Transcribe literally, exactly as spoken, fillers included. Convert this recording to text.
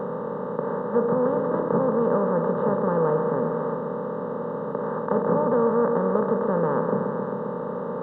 The policeman pulled me over to check my license. I pulled over and looked at the map.